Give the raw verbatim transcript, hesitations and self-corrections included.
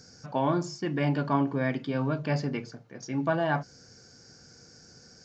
कौन से bank account को ऐड किया हुआ है कैसे देख सकते हैं? सिंपल है, आप